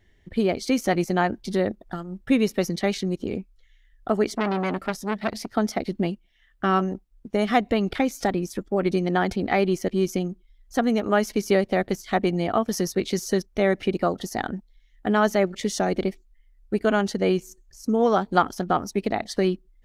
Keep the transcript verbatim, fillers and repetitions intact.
PhD studies, and I did a um, previous presentation with you, of which many men across the group actually contacted me. Um, there had been case studies reported in the nineteen eighties of using something that most physiotherapists have in their offices, which is therapeutic ultrasound. And I was able to show that if we got onto these smaller lumps and bumps, we could actually